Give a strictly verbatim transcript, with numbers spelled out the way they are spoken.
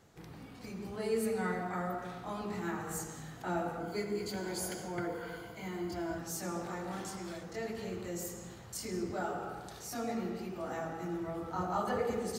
Be blazing our, our own paths uh, with each other's support. And uh, so I want to uh, dedicate this to, well, so many people out in the world. I'll, I'll dedicate this